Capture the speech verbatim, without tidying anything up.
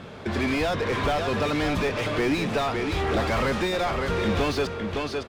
Trinidad está totalmente expedita la carretera, entonces, entonces